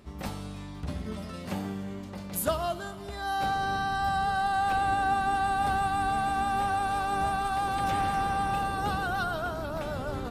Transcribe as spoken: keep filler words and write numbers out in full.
Zalim